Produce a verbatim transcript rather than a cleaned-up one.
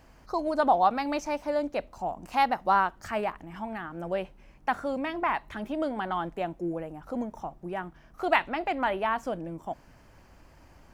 คือกูจะบอกว่าแม่งไม่ใช่แค่เรื่องเก็บของแค่แบบว่าขยะในห้องน้ำนะเว้ยแต่คือแม่งแบบทั้งที่มึงมานอนเตียงกูอะไรเงี้ยคือมึงขอกูยังคือแบบแม่งเป็นมารยาทส่วนหนึ่งของ